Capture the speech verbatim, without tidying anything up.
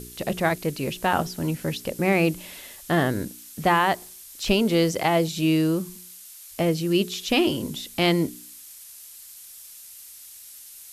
attracted to your spouse when you first get married. Um, that changes as you as you each change. And